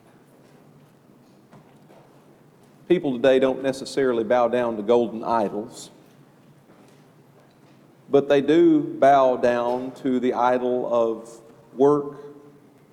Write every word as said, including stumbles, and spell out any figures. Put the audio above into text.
People today don't necessarily bow down to golden idols, but they do bow down to the idol of work,